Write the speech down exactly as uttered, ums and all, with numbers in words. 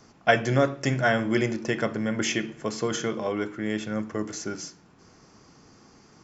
I do not think I am willing to take up the membership for social or recreational purposes.